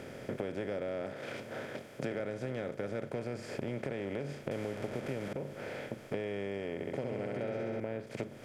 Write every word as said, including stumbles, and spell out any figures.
puedes llegar a, llegar a enseñarte a hacer cosas increíbles en muy poco tiempo, eh, con una clase de un maestro